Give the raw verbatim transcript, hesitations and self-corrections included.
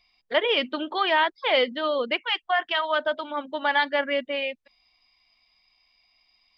अरे तुमको याद है जो, देखो एक बार क्या हुआ था, तुम हमको मना कर रहे थे।